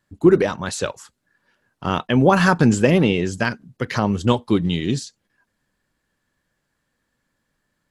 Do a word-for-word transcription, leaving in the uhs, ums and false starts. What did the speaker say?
good about myself. Uh, and what happens then is that becomes not good news.